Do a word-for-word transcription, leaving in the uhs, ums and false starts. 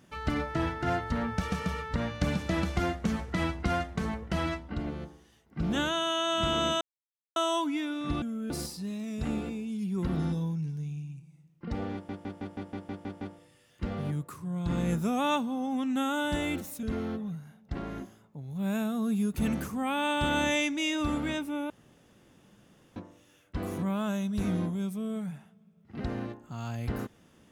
Now you say you're lonely. You cry the whole night through. Well, you can cry me a river. Cry me a river. I